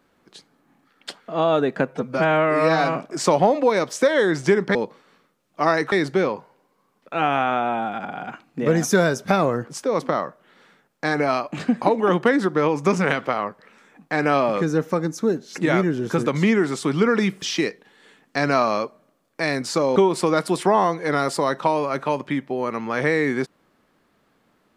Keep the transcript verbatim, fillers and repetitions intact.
Oh, they cut the power. Yeah. So homeboy upstairs didn't pay. All right, pay his bill. Uh, yeah. But he still has power. It still has power. And uh, homegirl who pays her bills doesn't have power. And uh, because they're fucking switched. The yeah, because the meters are switched. Literally shit. And uh, and so cool. So that's what's wrong. And I, so I call I call the people and I'm like, hey, this.